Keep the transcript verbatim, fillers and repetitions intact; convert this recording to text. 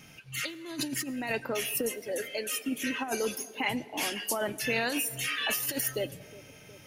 Emergency medical services in Sleepy Hollow depend on volunteers assisted.